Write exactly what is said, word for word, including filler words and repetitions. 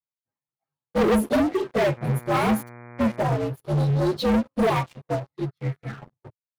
It was Ingrid Bergman's last performance in a major theatrical feature film.